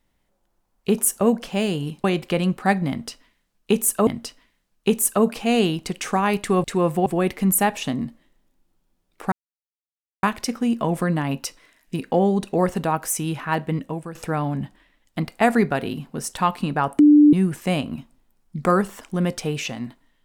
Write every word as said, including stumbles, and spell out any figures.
It's okay to avoid getting pregnant. It's okay. It's okay to try to, to avoid conception. Practically overnight, the old orthodoxy had been overthrown, and everybody was talking about the new thing, birth limitation.